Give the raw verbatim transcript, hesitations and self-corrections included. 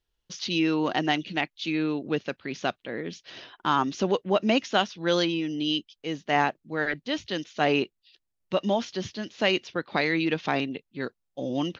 to you and then connect you with the preceptors. Um, so what, what makes us really unique is that we're a distance site, but most distance sites require you to find your own